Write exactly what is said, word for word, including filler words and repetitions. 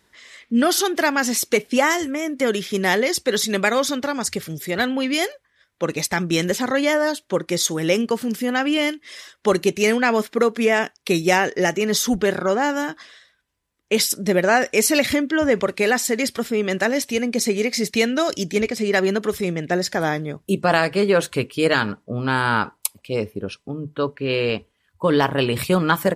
No son tramas especialmente originales, pero sin embargo son tramas que funcionan muy bien, porque están bien desarrolladas, porque su elenco funciona bien, porque tiene una voz propia que ya la tiene súper rodada. Es, de verdad, es el ejemplo de por qué las series procedimentales tienen que seguir existiendo y tiene que seguir habiendo procedimentales cada año. Y para aquellos que quieran una, ¿qué deciros? Un toque con la religión, una,